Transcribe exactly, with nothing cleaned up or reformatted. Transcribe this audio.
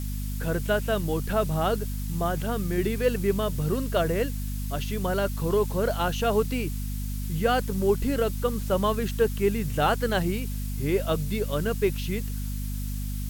खर्चाचा मोठा भाग माझा मेडीवेल विमा भरून काढेल अशी मला खरोखर आशा होती. यात मोठी रक्कम समाविष्ट केली जात नाही हे अगदी अनपेक्षित